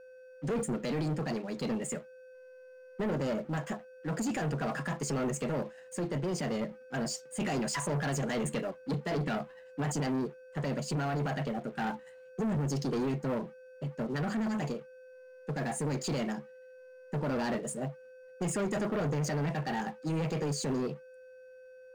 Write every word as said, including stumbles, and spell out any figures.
ドイツのベルリンとかにも行けるんですよ。なので、まあ、た、ろくじかんとかはかかってしまうんですけど、そういった電車で、あの、世界の車窓からじゃないですけど、ゆったりと街並み、例えばひまわり畑だとか、今の時期で言うと、えっと、菜の花畑とかがすごい綺麗なところがあるんですね。で、そういったところを電車の中から夕焼けと一緒に